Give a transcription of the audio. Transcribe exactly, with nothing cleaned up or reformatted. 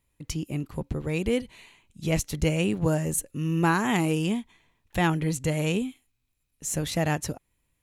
Incorporated. Yesterday was my Founders Day, so shout out to